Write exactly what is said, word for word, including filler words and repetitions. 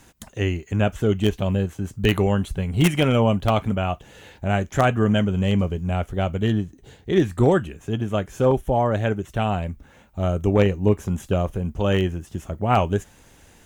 a an episode just on this this big orange thing. He's gonna know what I'm talking about, and I tried to remember the name of it and now I forgot. But it is it is gorgeous. It is like so far ahead of its time, uh, the way it looks and stuff and plays. It's just like, wow, this